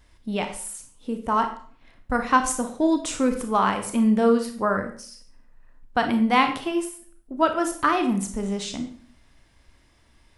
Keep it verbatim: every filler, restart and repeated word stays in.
Yes, he thought, perhaps the whole truth lies in those words. But in that case, what was Ivan's position?